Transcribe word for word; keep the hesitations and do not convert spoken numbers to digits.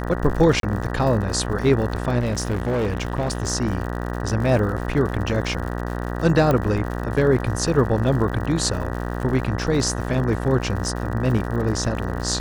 What proportion of the colonists were able to finance their voyage across the sea is a matter of pure conjecture. Undoubtedly, a very considerable number could do so, for we can trace the family fortunes of many early settlers.